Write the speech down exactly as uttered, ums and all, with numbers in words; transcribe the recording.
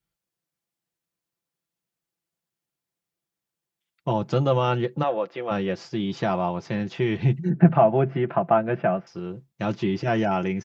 哦，真的吗？也那我今晚也试一下吧。我先去跑步机跑半个小时，然后举一下哑铃，